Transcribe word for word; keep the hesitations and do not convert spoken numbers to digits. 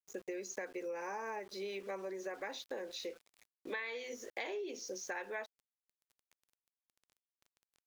Deus sabe lá, de valorizar bastante. Mas é isso, sabe? Eu acho